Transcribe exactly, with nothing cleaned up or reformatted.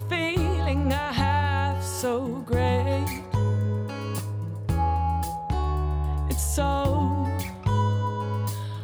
feeling I have so great. It's so